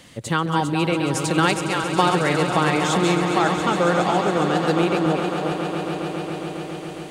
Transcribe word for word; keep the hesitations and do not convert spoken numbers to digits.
The town hall meeting is tonight moderated by Shameen Clark Hubbard, Alderwoman. The meeting will